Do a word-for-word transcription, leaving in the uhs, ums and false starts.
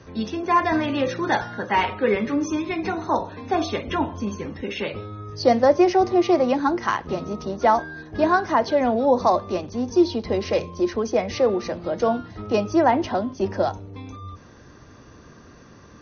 已添加单位列出的，可在个人中心认证后再选中进行退税。选择接收退税的银行卡，点击提交，银行卡确认无误后，点击继续退税即出现税务审核中，点击完成即可。